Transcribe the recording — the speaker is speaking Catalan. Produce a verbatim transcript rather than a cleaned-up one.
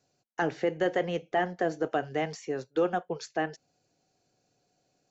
El fet de tenir tantes dependències dóna constància